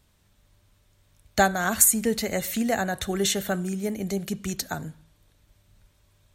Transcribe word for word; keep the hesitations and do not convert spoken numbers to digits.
Danach siedelte er viele anatolische Familien in dem Gebiet an.